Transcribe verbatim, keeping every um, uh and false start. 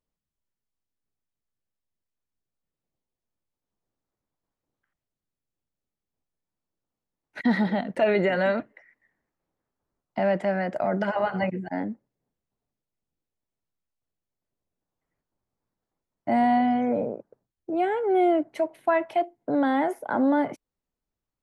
Tabii canım. Evet evet, orada hava da güzel. Ee, Yani çok fark etmez ama